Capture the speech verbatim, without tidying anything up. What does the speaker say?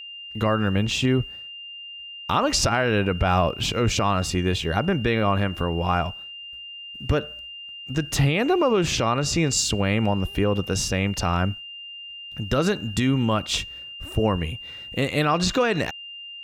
Gardner Minshew. I'm excited about O'Shaughnessy this year. I've been big on him for a while. But the tandem of O'Shaughnessy and Swaim on the field at the same time doesn't do much for me. And, and I'll just go ahead and